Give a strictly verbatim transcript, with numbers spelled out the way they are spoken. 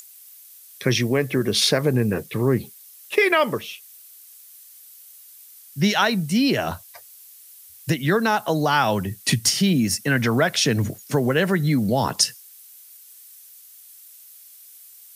because you went through the seven and the three. Key numbers. The idea that you're not allowed to tease in a direction for whatever you want